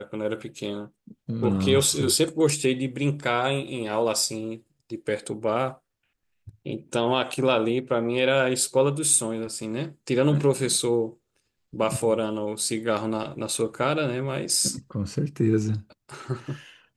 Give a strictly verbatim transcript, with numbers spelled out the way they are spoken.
quando eu era pequeno. Porque eu, eu Nossa. sempre gostei de brincar em, em aula assim, de perturbar. Então aquilo ali para mim era a escola dos sonhos, assim, né? Tirando um professor baforando o cigarro na, na sua cara, né? Mas Com certeza.